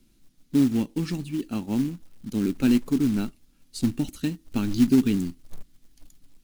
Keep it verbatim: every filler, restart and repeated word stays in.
On voit aujourd'hui à Rome, dans le palais Colonna, son portrait par Guido Reni.